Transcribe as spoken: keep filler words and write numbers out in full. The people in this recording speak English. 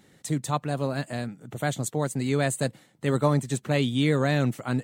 to top-level um, professional sports in the U S that they were going to just play year-round, and